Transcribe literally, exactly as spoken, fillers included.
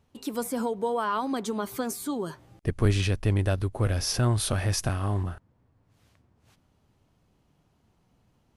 Que você roubou a alma de uma fã sua? Depois de já ter me dado o coração, só resta a alma.